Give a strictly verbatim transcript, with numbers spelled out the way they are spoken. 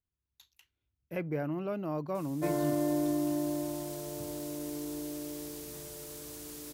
ẹgbẹ̀rún lọ́nà ọgọ́rùn-ún méjì